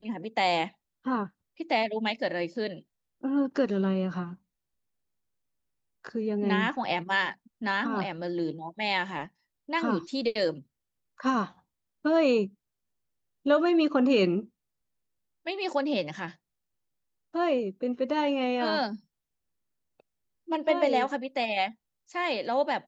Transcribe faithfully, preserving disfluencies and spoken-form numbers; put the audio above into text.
นี่ค่ะพี่แต่ค่ะพี่แต่รู้ไหมเกิดอะไรขึ้นเออเกิดอะไรอะคะคือยังไงน้าของแอมอะน้าของแอมค่ะมาหรือน้องแม่อะค่ะนั่งอยู่ที่ค่ะเดิมค่ะเฮ้ยแล้วไม่มีคนเห็นไม่มีคนเห็นค่ะเฮ้ยเป็นไปได้ไงเออะอมันเป็นไปเฮ้ยแล้วค่ะพี่แต่ใช่แล้วแบบ